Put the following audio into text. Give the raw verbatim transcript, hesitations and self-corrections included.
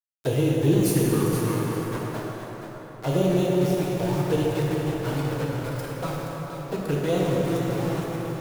तहे दिल से अगर मैं किसी और तरीके से काम कर सकता तो कृपया